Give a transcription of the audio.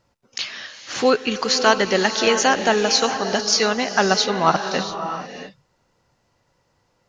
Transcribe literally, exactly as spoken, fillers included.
Fu il custode della chiesa dalla sua fondazione alla sua morte.